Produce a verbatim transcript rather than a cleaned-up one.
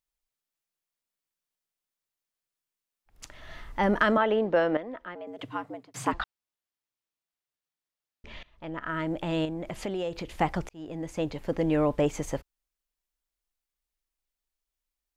Um, I'm Marlene Berman. I'm in the Department of Psychology, and I'm an affiliated faculty in the Center for the Neural Basis of